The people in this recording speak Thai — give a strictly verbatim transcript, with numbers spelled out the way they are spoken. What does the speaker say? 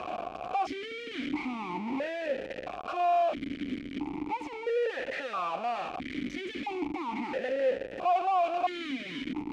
ถามแม่พ่อถ้าฉันไม่ถามอ่ะฉันจะไปกล่าวหาแม่พ่อพ่อ